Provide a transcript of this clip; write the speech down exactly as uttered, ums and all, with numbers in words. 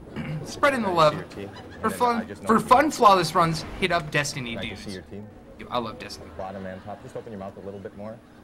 Spreading the love. For fun, for fun, flawless runs, hit up Destiny dudes. I love Destiny. Bottom and top. Just open your mouth a little bit more.